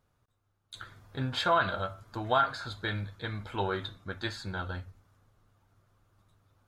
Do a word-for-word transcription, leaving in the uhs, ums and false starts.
In China, the wax has been employed medicinally.